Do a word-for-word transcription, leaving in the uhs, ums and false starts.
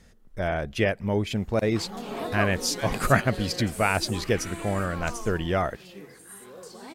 uh, jet motion plays, and it's, oh crap, he's too fast, and just gets to the corner, and that's thirty yards.